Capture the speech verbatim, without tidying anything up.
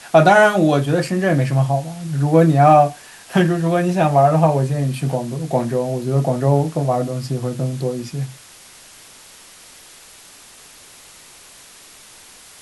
啊，当然，我觉得深圳没什么好玩的。如果你要，如如果你想玩儿的话，我建议你去广东广州。我觉得广州更玩儿的东西会更多一些。